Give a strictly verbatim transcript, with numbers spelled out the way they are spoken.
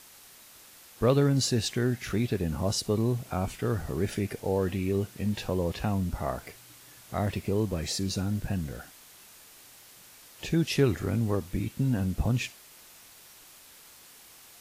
Brother and sister treated in hospital after horrific ordeal in Tullow Town Park. Article by Suzanne Pender. Two children were beaten and punched